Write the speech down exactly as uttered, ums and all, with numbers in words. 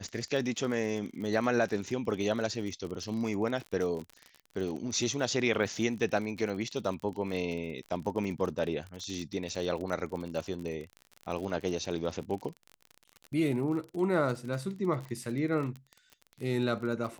Las tres que has dicho me, me llaman la atención porque ya me las he visto, pero son muy buenas, pero, pero un- si es una serie reciente también que no he visto, tampoco me, tampoco me importaría. No sé si tienes ahí alguna recomendación de alguna que haya salido hace poco. Bien, un- unas, las últimas que salieron en la plataforma